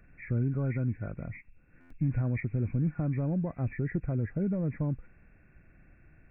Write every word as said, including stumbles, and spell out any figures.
شاهین رایزنی کرده است. این تماس تلفنی همزمان با افزایش تلاش‌های دونالد ترامپ